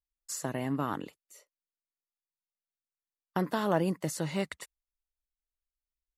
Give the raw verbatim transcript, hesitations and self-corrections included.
Vassare än vanligt. Han talar inte så högt